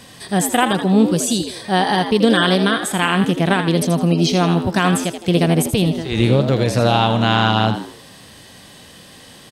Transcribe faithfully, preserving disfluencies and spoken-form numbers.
strada comunque sì eh, pedonale, ma sarà anche carrabile, insomma, come dicevamo poc'anzi, a telecamere spente. Sì, ricordo che sarà una